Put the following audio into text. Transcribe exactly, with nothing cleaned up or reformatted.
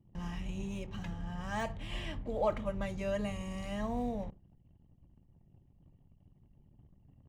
อะไรพัดกูอดทนมาเยอะแล้ว